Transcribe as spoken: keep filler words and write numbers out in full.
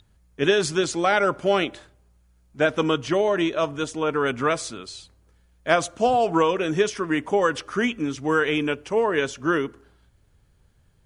It is this latter point that the majority of this letter addresses. As Paul wrote, and history records, Cretans were a notorious group.